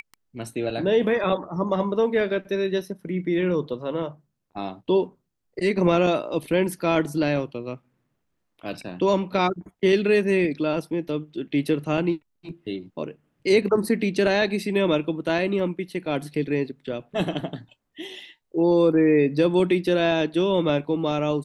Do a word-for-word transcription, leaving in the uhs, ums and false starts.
मस्ती वाला। नहीं भाई, हम हम हम बताऊं क्या करते थे, जैसे फ्री पीरियड होता था ना, हाँ। तो एक हमारा फ्रेंड्स कार्ड्स लाया होता था। अच्छा। तो हम कार्ड खेल रहे थे क्लास में, तब टीचर था नहीं। ठीक। और एकदम से टीचर आया, किसी ने हमारे को बताया नहीं, हम पीछे कार्ड्स खेल रहे हैं चुपचाप। और जब वो टीचर आया, जो हमारे को मारा